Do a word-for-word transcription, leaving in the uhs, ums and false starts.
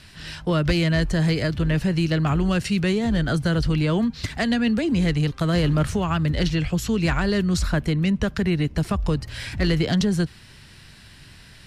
وبيّنت هيئة النفاذ للمعلومة في بيان أصدرته اليوم أن من بين هذه القضايا المرفوعة من أجل الحصول على نسخة من تقرير التفقد الذي أنجزت